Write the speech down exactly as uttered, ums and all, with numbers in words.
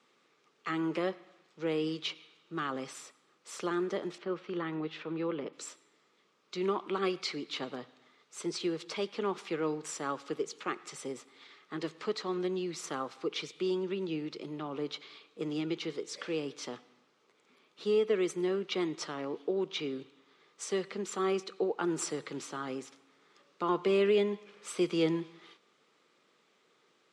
Anger, rage, malice, slander and filthy language from your lips. Do not lie to each other, since you have taken off your old self with its practices and have put on the new self, which is being renewed in knowledge in the image of its creator. Here there is no Gentile or Jew, circumcised or uncircumcised, barbarian, Scythian,